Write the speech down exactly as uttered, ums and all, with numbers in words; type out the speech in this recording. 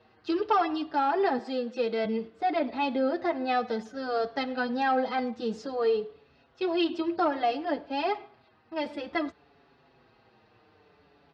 Chúng tôi như có nợ duyên trời định, gia đình hai đứa thân nhau từ xưa, toàn gọi nhau là anh chị Xuôi. Chu Huy chúng tôi lấy người khác, nghệ sĩ tâm